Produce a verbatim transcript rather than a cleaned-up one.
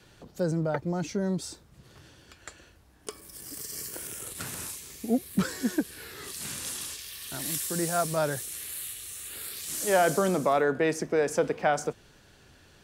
Pheasant back mushrooms. Oop. That one's pretty hot butter. Yeah, I burn the butter. Basically, I set the cast